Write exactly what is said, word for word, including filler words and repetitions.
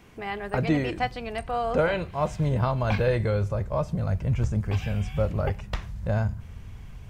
man, or they're going to be touching your nipples. Don't ask me how my day goes. Like, ask me like interesting questions, but like, yeah.